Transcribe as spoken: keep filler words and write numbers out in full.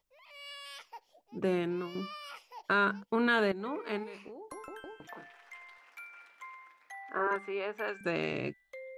De nu. Ah, una de nu, N U. Ah, sí, esa es de